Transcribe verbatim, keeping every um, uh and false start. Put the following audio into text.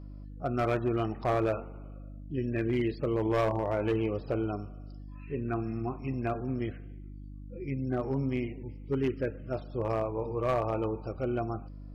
أن رجلا قال للنبي صلى الله عليه وسلم إن إن أمي إن أمي افتلتت نفسها وأراها لو تكلمت